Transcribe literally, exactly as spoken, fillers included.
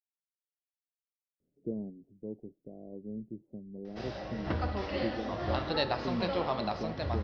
Storm's vocal style ranges from melodic singing. 아까 저기 앞전에 낙성대 쪽 가면 낙성대 막